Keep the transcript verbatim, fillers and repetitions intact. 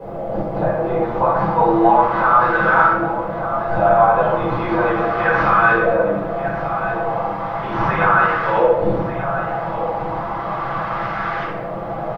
Technique, flexible, long count in the back. Uh, don't need to use any P S I. P C I info.